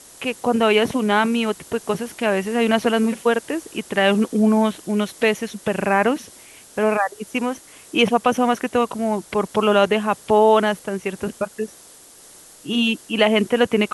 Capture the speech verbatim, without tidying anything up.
que cuando haya tsunami o tipo de cosas que a veces hay unas olas muy fuertes y traen unos, unos peces súper raros, pero rarísimos. Y eso ha pasado más que todo como por, por los lados de Japón, hasta en ciertas partes. Y, y la gente lo tiene